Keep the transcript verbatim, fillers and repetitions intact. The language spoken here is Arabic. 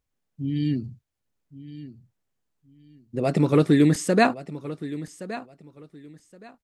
دلوقتي مقالات اليوم السابع.